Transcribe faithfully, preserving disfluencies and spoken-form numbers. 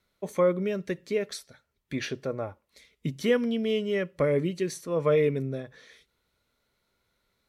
фрагмента текста, пишет она. И тем не менее правительство временное